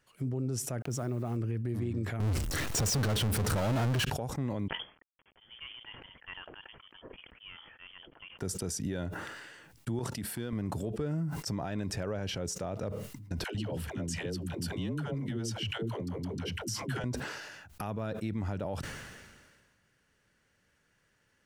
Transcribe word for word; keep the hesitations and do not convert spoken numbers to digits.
im Bundestag das ein oder andere bewegen kann. Jetzt hast du gerade schon Vertrauen angesprochen und dass, dass ihr durch die Firmengruppe zum einen TerraHash als Startup natürlich auch finanziell subventionieren könnt, ein gewisses Stück und, und unterstützen könnt, aber eben halt auch